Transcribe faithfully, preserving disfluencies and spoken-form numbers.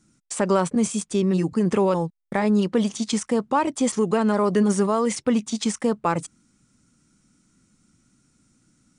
Согласно системе YouControl, ранее политическая партия «Слуга народа» называлась политическая партия